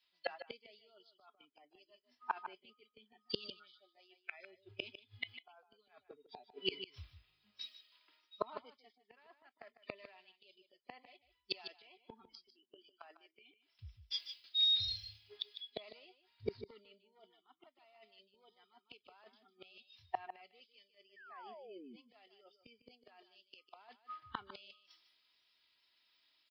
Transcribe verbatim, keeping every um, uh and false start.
डालते जाइए और उसको आप निकालिएगा। आप देखें कितने तीन माशाल्लाह ये फ्राई हो चुके हैं। मैं निकालती हूँ आपको दिखाती हूँ। बहुत अच्छा सा जरा सा कलर आने की अभी कसर है, ये आ जाए तो हम इसको बिल्कुल निकाल लेते हैं। पहले इसको नींबू और नमक लगाया, नींबू और नमक के बाद हमने मैदे के अंदर ये सारी सीजनिंग डाली और सीजनिंग डालने के बाद हमने